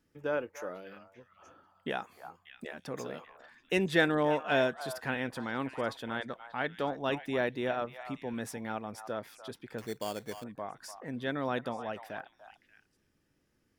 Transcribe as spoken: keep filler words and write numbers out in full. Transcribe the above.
Give that a try. Yeah, yeah, totally. So. In general, uh, just to kind of answer my own question, I don't, I don't like the idea of people missing out on stuff just because they bought a different box. In general, I don't like that.